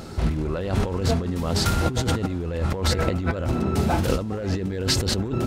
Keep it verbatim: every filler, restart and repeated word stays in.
di wilayah Polres Banyumas, khususnya di wilayah Polsek Aji Barang. Dalam razia miras tersebut,